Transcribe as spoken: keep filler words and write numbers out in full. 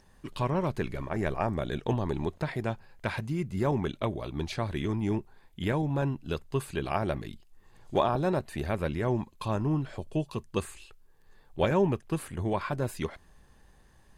قررت الجمعية العامة للأمم المتحدة تحديد يوم الأول من شهر يونيو يوماً للطفل العالمي، وأعلنت في هذا اليوم قانون حقوق الطفل. ويوم الطفل هو حدث يحتفل